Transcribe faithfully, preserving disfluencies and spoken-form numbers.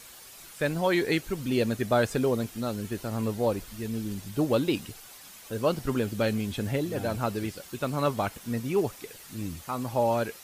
Sen har ju är problemet i Barcelona inte nödvändigtvis att han har varit genuint dålig. Det var inte problemet i Bayern München heller, där han hade vissa, utan han har varit medioker. Mm. Han har